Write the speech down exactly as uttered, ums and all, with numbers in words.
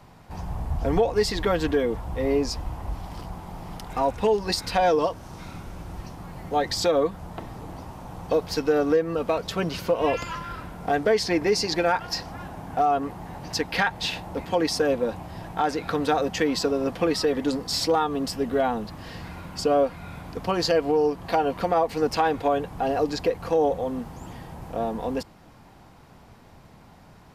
And what this is going to do is I'll pull this tail up like so, up to the limb about twenty foot up, and basically this is going to act um, to catch the polysaver as it comes out of the tree, so that the polysaver doesn't slam into the ground. So the polysaver will kind of come out from the tine point and it'll just get caught on um, on this